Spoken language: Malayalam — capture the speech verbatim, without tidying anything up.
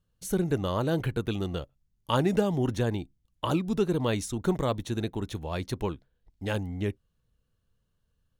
ക്യാൻസറിന്റെ നാലാം ഘട്ടത്തിൽ നിന്ന് അനിത മൂർജാനി അത്ഭുതകരമായി സുഖം പ്രാപിച്ചതിനെക്കുറിച്ച് വായിച്ചപ്പോൾ ഞാൻ ഞെട്ടി.